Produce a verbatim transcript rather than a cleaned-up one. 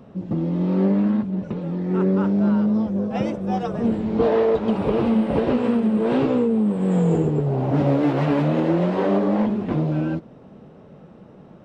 Ahí está la